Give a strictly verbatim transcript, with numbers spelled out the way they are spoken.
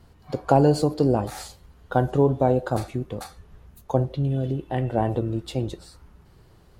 The colors of the lights, controlled by a computer, continually and randomly changes.